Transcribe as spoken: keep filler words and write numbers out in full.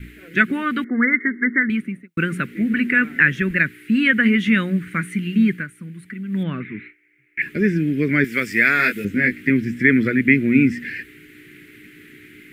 De acordo com esse especialista em segurança pública, a geografia da região facilita a ação dos criminosos. Às vezes ruas mais esvaziadas, né, que tem os extremos ali bem ruins,